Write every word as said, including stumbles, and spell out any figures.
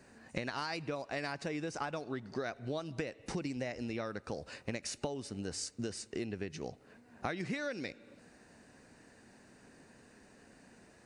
And I don't, and I tell you this, I don't regret one bit putting that in the article and exposing this, this individual. Are you hearing me?